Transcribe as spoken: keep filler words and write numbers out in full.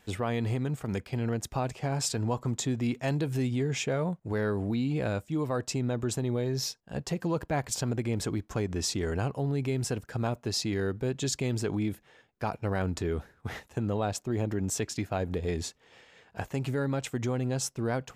This is Ryan Heyman from the Kin and Rinse podcast, and welcome to the end of the year show, where we, a few of our team members anyways, uh, take a look back at some of the games that we've played this year. Not only games that have come out this year, but just games that we've gotten around to within the last three hundred sixty-five days. Uh, thank you very much for joining us throughout